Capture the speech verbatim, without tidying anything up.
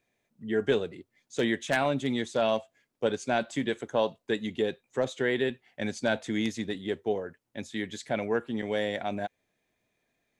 your ability. So you're challenging yourself, but it's not too difficult that you get frustrated, and it's not too easy that you get bored. And so you're just kind of working your way on that